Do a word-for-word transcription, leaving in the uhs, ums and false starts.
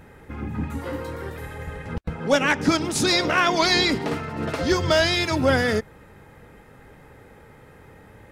When I couldn't see my way, you made a way.